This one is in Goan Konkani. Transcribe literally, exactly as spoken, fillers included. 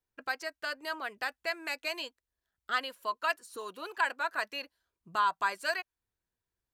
कारपाचे तज्ञ म्हणटात ते मॅकॅनिक, आनी फकत सोदून काडपाखातीर बापायचो रेट